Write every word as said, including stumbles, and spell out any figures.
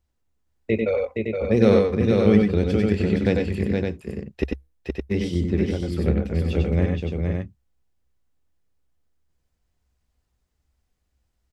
那个那个那个那个ロイとちょいとひっくり返ってひっくり返って、手手手引いてるからそれがめっちゃよくないめっちゃよくない